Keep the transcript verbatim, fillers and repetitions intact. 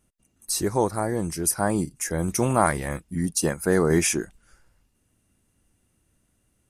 其后他任职参议、权中纳言，与简非为使。